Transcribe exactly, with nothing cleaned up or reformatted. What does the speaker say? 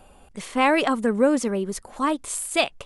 The Fairy of the Rosary was quite sick.